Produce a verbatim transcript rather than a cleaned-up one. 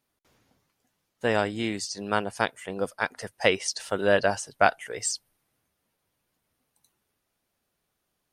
They are used in manufacturing of active paste for lead-acid batteries.